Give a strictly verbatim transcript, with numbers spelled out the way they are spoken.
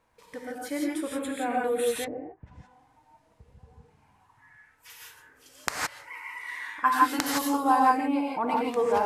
দেখতে পাচ্ছেন ছোট ছোট আলো উঠছে। আসলে ছোট বাগানে অনেকগুলো